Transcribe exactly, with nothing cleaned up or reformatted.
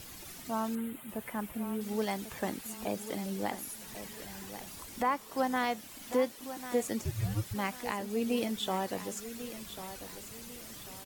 from the company Wool and Prince, based in the U S. Back when I did this interview with Mac, I really enjoyed it.